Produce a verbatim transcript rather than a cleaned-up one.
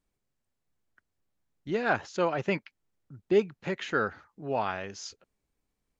Yeah, so I think big picture wise,